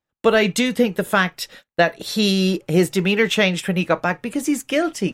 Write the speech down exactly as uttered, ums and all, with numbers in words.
But I do think the fact that he his demeanour changed when he got back because he's guilty.